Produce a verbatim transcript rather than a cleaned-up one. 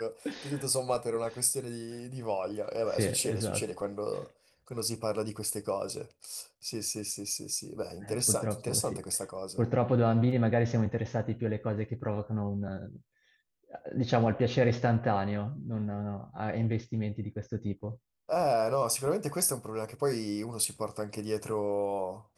che tutto sommato era una questione di, di voglia. E beh, Sì, succede, succede esatto. quando, quando si parla di queste cose. Sì, sì, sì, sì, sì. Beh, Eh, interessante, purtroppo interessante sì. questa cosa. Purtroppo da bambini magari siamo interessati più alle cose che provocano un, eh, diciamo, il piacere istantaneo, non no, no, a investimenti di questo tipo. Eh, no, sicuramente questo è un problema che poi uno si porta anche dietro